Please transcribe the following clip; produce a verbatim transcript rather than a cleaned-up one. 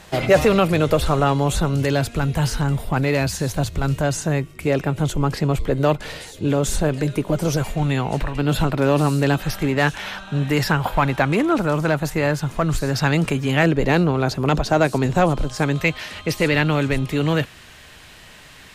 Y hace unos minutos hablábamos de las plantas sanjuaneras, estas plantas que alcanzan su máximo esplendor los veinticuatro de junio, o por lo menos alrededor de la festividad de San Juan. Y también alrededor de la festividad de San Juan, ustedes saben que llega el verano. La semana pasada comenzaba precisamente este verano, el veintiuno de